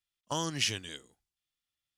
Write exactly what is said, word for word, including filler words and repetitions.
ingenue,